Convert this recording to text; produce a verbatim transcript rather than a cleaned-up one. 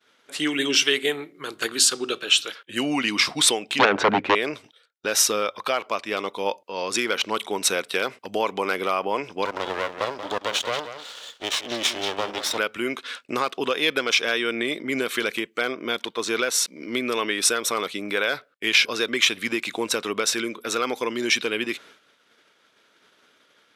Július végén mentek vissza Budapestre. Július huszonkilencedikén lesz a Kárpátiának a, az éves nagykoncertje a Barbanegrában, Barbanegrában, Budapesten, és mi is vendégszereplünk. Na hát oda érdemes eljönni mindenféleképpen, mert ott azért lesz minden, ami szemszállnak ingere, és azért mégis egy vidéki koncertről beszélünk, ezzel nem akarom minősíteni a vidéki